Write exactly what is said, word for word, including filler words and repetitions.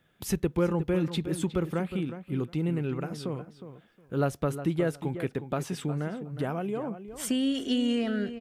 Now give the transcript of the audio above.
se te puede romper, el chip es súper frágil y lo tienen en el brazo. Las pastillas con que te pases una, ya valió. Sí, y